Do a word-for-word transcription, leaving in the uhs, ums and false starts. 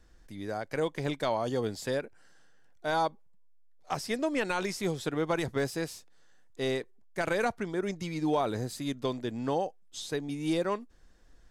actividad. Creo que es el caballo a vencer. Uh, haciendo mi análisis, observé varias veces eh, carreras primero individuales, es decir, donde no se midieron